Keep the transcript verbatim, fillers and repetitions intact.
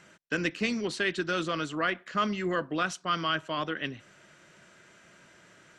Then the king will say to those on his right, come, you who are blessed by my Father, and